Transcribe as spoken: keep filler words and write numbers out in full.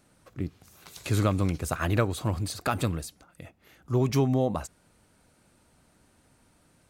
우리 기술 감독님께서 아니라고 손을 흔드셔서 깜짝 놀랐습니다. 예. 로조모 맞